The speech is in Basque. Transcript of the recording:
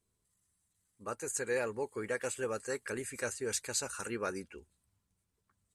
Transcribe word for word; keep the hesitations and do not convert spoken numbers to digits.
Batez ere alboko irakasle batek kalifikazio eskasak jarri baditu.